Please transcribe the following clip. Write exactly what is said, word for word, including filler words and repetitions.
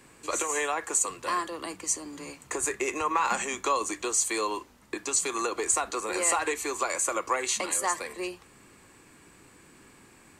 But I don't really like a Sunday. I don't like a Sunday. Because it, it, no matter who goes, it does feel it does feel a little bit sad, doesn't it? Yeah. And Saturday feels like a celebration, exactly. I always think.